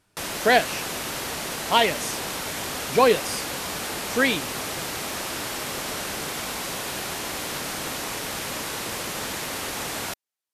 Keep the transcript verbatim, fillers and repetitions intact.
fresh, pious, joyous, free.